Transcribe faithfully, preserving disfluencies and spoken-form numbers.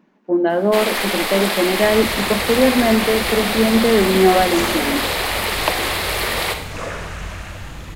fundador, secretario general y posteriormente presidente de Unió Valenciana.